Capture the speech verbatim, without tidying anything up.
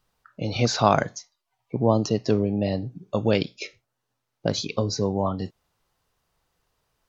In his heart, he wanted to remain awake, but he also wanted